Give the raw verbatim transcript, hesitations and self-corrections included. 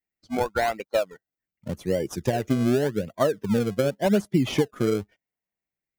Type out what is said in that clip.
It's more ground to cover. That's right. So tag team war, then Art, the main event, M S P Shit Crew.